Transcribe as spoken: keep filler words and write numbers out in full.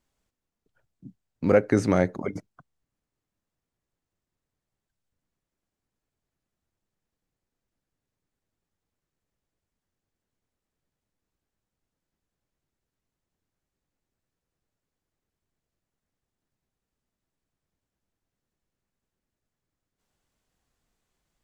مركز معاك، قول لي.